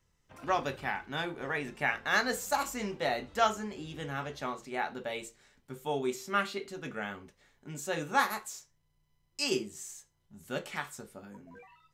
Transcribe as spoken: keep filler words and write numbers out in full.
Rubber cat. No, Eraser cat. And Assassin Bear doesn't even have a chance to get at the base before we smash it to the ground. And so that is the Cataphone.